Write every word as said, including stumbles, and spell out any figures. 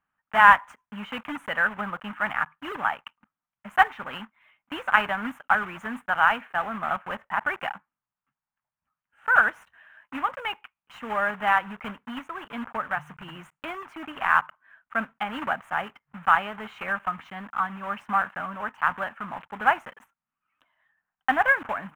that you should consider when looking for an app you like. Essentially, these items are reasons that I fell in love with Paprika. First, you want to make sure that you can easily import recipes into the app from any website via the share function on your smartphone or tablet for multiple devices. Another important